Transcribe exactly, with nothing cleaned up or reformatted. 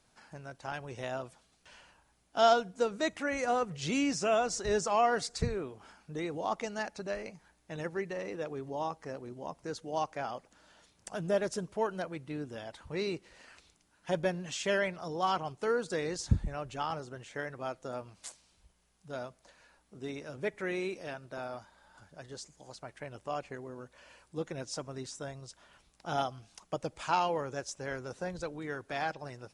in the time we have. Uh, the victory of Jesus is ours too. Do you walk in that today? And every day that we walk, that we walk this walk out, and that it's important that we do that. We have been sharing a lot on Thursdays. You know, John has been sharing about the the the uh, victory, and uh, I just lost my train of thought here where we're looking at some of these things. Um, but the power that's there, the things that we are battling, the